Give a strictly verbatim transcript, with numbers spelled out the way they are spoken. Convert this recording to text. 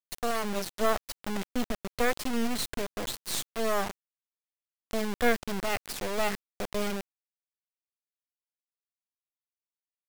form was dropped from the heap of dirty newspapers to straw, and Burke and Baxter laughed for them.